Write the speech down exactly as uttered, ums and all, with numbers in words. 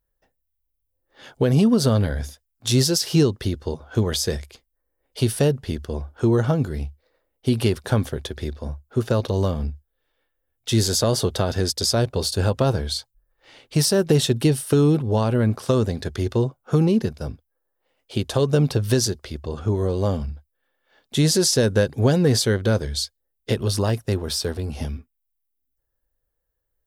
When he was on earth, Jesus healed people who were sick. He fed people who were hungry. He gave comfort to people who felt alone. Jesus also taught his disciples to help others. He said they should give food, water, and clothing to people who needed them. He told them to visit people who were alone. Jesus said that when they served others, it was like they were serving him.